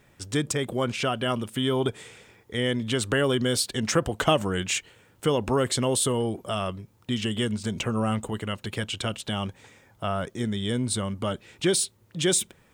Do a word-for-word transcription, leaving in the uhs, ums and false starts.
Did take one shot down the field and just barely missed in triple coverage. Phillip Brooks and also um, D J Giddens didn't turn around quick enough to catch a touchdown uh, in the end zone. But just just